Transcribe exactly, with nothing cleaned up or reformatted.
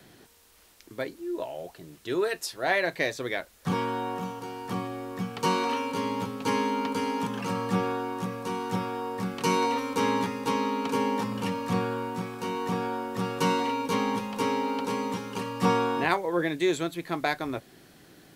But you all can do it, right? Okay, so we got... Now what we're going to do is once we come back on the